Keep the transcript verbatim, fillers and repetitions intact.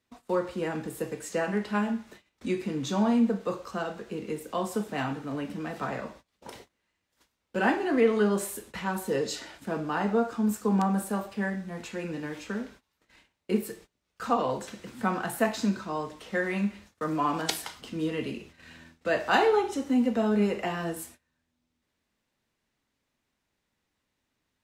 four p m Pacific Standard Time. You can join the book club. It is also found in the link in my bio. But I'm going to read a little passage from my book, Homeschool Mama Self-Care, Nurturing the Nurturer. It's called, from a section called Caring for Mama's Community. But I like to think about it as